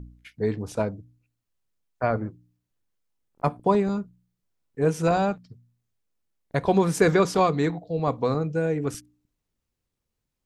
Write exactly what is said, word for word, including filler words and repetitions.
mesmo, sabe? Sabe? Apoiando. Exato. É como você vê o seu amigo com uma banda e você